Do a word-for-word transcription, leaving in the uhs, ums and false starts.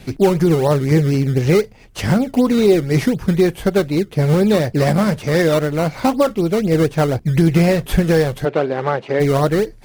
원주로 வாழ்வி인들이 장고리의 매수 분대 쳐다디 때문에 레마 제여를 학벌도도 예배찰라 누대 천자야 쳐다 레마 제여를